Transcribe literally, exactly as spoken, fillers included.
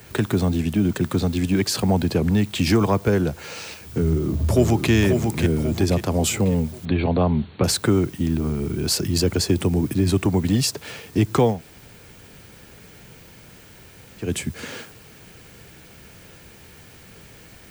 Quelques individus, de quelques individus extrêmement déterminés qui, je le rappelle, euh, provoquaient, provoquaient, euh, provoquaient des interventions des gendarmes parce qu'ils euh, ils agressaient les automobilistes. Et quand... tirer dessus.